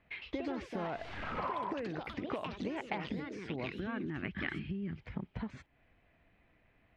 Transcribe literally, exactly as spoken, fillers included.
Det var så sjukt gott. Vi har ätit så bra den här veckan. Helt fantastiskt.